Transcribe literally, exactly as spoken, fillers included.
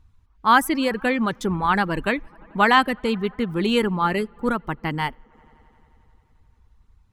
ஆசிரியர்கள் மற்றும் மாணவர்கள் வளாகத்தை விட்டு வெளியேறுமாறு கூறப்பட்டனர்.